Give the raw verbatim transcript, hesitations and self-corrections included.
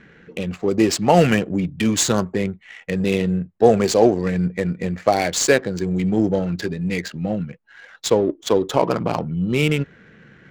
And for this moment, we do something and then boom, it's over in, in, in five seconds and we move on to the next moment. So, so talking about meaning